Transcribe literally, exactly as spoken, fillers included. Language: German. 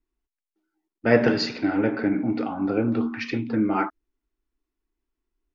Weitere Signale können unter anderem durch bestimmte Marker